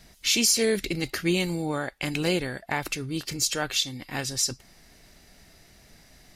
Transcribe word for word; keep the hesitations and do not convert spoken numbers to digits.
She served in the Korean War and later after Reconstruction as a support.